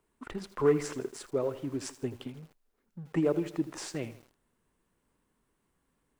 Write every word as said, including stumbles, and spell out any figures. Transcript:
his bracelets while he was thinking. The others did the same.